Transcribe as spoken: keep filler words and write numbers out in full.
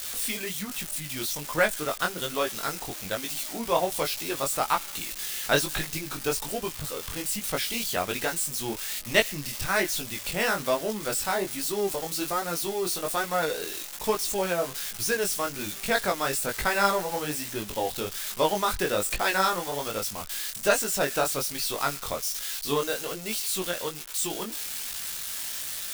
viele YouTube-Videos von Craft oder anderen Leuten angucken, damit ich überhaupt verstehe, was da abgeht. Also den, das grobe Prinzip verstehe ich ja, aber die ganzen so netten Details und die Kern, warum, weshalb, wieso, warum Sylvanas so ist und auf einmal äh, kurz vorher Sinneswandel, Kerkermeister, keine Ahnung, warum er sie gebrauchte. Warum macht er das? Keine Ahnung, warum er das macht. Das ist halt das, was mich so ankotzt. So und, und nicht zu und zu un